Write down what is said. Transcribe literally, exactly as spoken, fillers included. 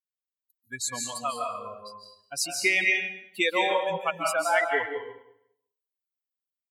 de somos adoradores. Así que quiero enfatizar algo.